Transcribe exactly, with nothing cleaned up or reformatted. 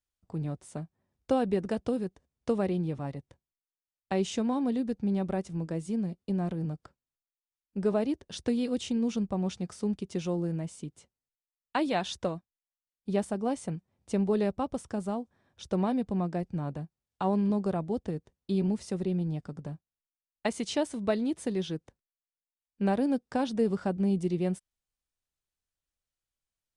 окунется. То обед готовит, то варенье варит. А еще мама любит меня брать в магазины и на рынок. Говорит, что ей очень нужен помощник сумки тяжелые носить. А я что? Я согласен, тем более папа сказал, что маме помогать надо, а он много работает, и ему все время некогда. А сейчас в больнице лежит. На рынок каждые выходные деревенские